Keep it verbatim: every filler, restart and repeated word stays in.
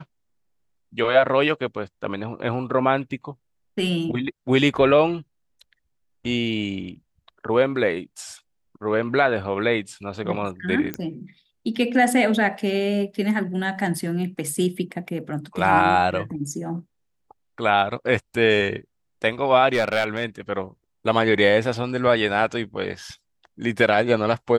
Joey Arroyo, que pues también es un, es un romántico, Sí. Willy, Willy Colón y Rubén Blades, Rubén Blades o Blades, no sé cómo Ah, dir- sí. ¿Y qué clase, o sea, qué, tienes alguna canción específica que de pronto te llame mucho la Claro, atención? claro, este, tengo varias realmente, pero la mayoría de esas son del vallenato y pues literal ya no las puedo